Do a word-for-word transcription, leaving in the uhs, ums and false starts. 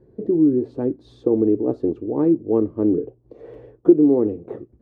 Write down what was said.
Why do we recite so many blessings? Why one hundred? Good morning.